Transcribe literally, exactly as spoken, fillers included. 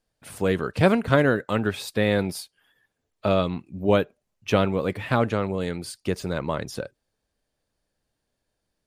flavor. Kevin Kiner understands um, what John, like how John Williams gets in that mindset.